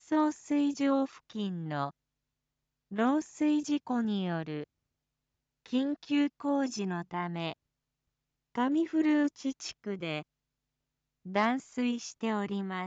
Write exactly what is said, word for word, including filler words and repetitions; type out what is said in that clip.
送水場付近の漏水事故による緊急工事のため、上古内地区で断水しております。